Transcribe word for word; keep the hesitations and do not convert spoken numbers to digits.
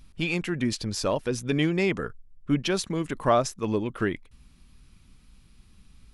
He introduced himself as the new neighbor who just moved across the little creek.